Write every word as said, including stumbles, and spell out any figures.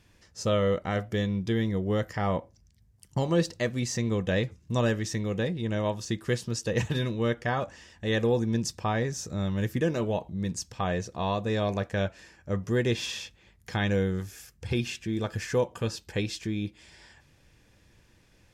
So I've been doing a workout almost every single day. Not every single day, you know, obviously Christmas Day I didn't work out. I had all the mince pies. Um, and if you don't know what mince pies are, they are like a, a British kind of pastry, like a short crust pastry.